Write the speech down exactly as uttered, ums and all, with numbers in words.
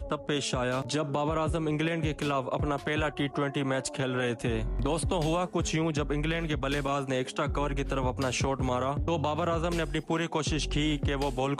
तब पेश आया जब बाबर आजम इंग्लैंड के खिलाफ अपना पहला टी ट्वेंटी मैच खेल रहे थे। दोस्तों हुआ कुछ यूं, जब इंग्लैंड के बल्लेबाज ने एक्स्ट्रा कवर की तरफ अपना शॉट मारा तो बाबर आजम ने अपनी पूरी कोशिश की कि वो बॉल